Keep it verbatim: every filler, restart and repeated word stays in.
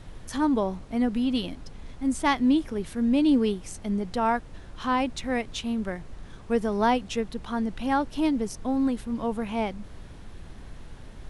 humble and obedient, and sat meekly for many weeks in the dark, high turret chamber, where the light dripped upon the pale canvas only from overhead.